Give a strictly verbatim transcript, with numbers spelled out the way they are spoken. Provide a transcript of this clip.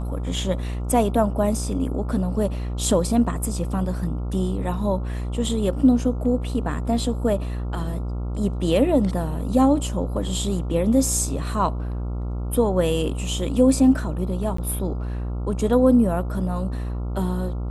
或者是在一段关系里，我可能会首先把自己放得很低，然后就是也不能说孤僻吧，但是会呃以别人的要求或者是以别人的喜好作为就是优先考虑的要素。我觉得我女儿可能呃